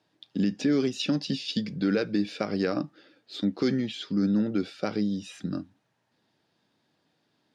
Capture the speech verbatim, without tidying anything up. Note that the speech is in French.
Les théories scientifiques de l'abbé Faria sont connues sous le nom de faryisme.